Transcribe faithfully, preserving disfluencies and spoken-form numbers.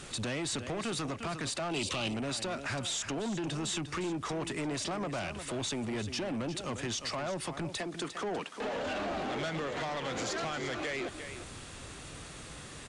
Today, supporters of the Pakistani Prime Minister have stormed into the Supreme Court in Islamabad, forcing the adjournment of his trial for contempt of court. A member of Parliament has climbed the gate.